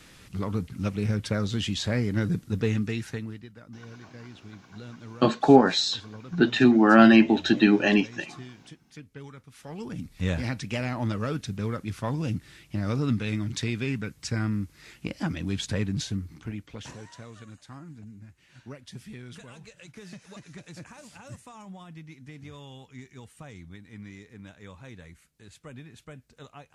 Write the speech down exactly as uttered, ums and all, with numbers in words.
A lot of lovely hotels, as you say, you know, the, the B and B thing, we did that in the early days. We learned the ropes. Of course, the two were unable to do anything. To, to, to build up a following. Yeah. You had to get out on the road to build up your following, you know, other than being on T V. But, um, yeah, I mean, we've stayed in some pretty plush hotels in a time, and uh, wrecked a few as well. Because how, how far and wide did, it, did your your fame in, in the in the, your heyday spread? Did it spread? I,